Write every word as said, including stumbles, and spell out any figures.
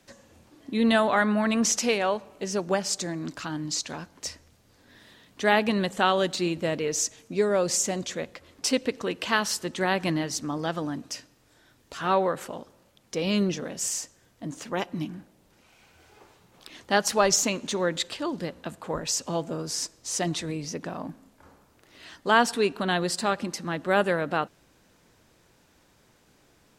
You know our morning's tale is a Western construct. Dragon mythology that is Eurocentric typically casts the dragon as malevolent, powerful, dangerous, and threatening. That's why Saint George killed it, of course, all those centuries ago. Last week when I was talking to my brother about